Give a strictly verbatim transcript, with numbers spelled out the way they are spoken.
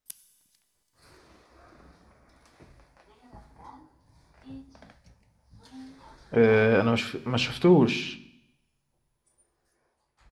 آه، انا مش ما شفتوش.